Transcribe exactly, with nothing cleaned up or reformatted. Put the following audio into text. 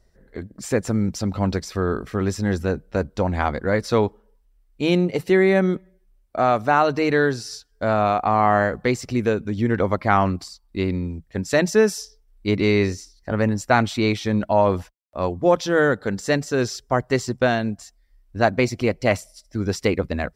set some some context for for listeners that that don't have it, right? So in Ethereum, uh, validators uh, are basically the the unit of account in consensus. It is kind of an instantiation of a voter, a consensus participant that basically attests to the state of the network.